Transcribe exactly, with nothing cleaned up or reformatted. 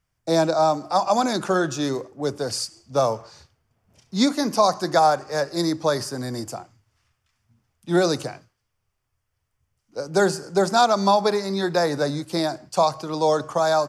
And um, I, I want to encourage you with this, though. You can talk to God at any place and any time. You really can. There's, there's not a moment in your day that you can't talk to the Lord, cry out